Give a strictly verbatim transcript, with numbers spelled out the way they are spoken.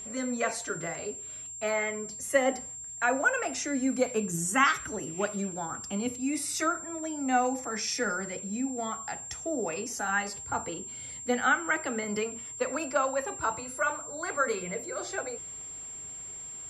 them yesterday and said, I want to make sure you get exactly what you want. And if you certainly know for sure that you want a toy-sized puppy, then I'm recommending that we go with a puppy from Liberty. And if you'll show me